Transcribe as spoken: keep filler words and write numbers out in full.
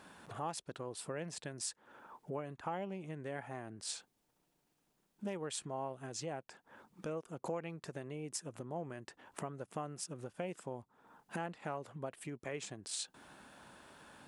Hospitals, for instance, were entirely in their hands. They were small as yet, built according to the needs of the moment from the funds of the faithful, and held but few patients.